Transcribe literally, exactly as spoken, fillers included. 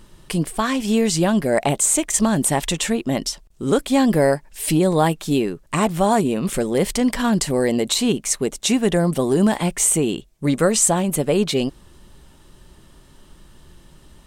looking five years younger at six months after treatment. Look younger, feel like you. Add volume for lift and contour in the cheeks with Juvederm Voluma X C. Reverse signs of aging.